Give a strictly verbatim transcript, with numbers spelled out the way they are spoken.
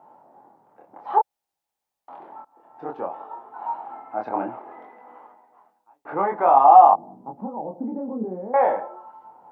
사... 들었죠? 아 잠깐만요. 그러니까 아, 차가 어떻게 된 건데?